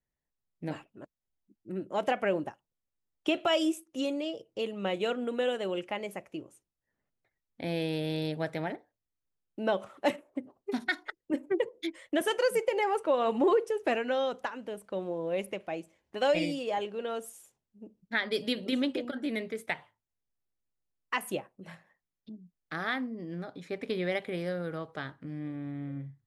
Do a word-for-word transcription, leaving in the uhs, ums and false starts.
No. Va, mm, otra pregunta. ¿Qué país tiene el mayor número de volcanes activos? Eh, ¿Guatemala? No. Nosotros sí tenemos como muchos, pero no tantos como este país. Te Eh, doy algunos. ah, di- di- dime en qué continente está. Asia. Ah, no, y fíjate que yo hubiera creído Europa. Mm,